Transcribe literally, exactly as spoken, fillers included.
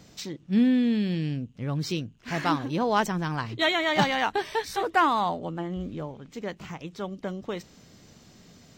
是，嗯，荣幸，太棒了，以后我要常常来。要要要要要要。说到我们有这个台中灯会。